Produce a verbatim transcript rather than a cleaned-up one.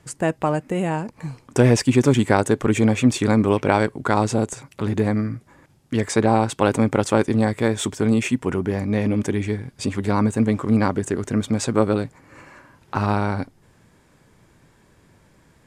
z té palety jak? To je hezký, že to říkáte, protože naším cílem bylo právě ukázat lidem, jak se dá s paletami pracovat i v nějaké subtilnější podobě, nejenom tedy, že z nich uděláme ten venkovní nábytek, o kterém jsme se bavili. A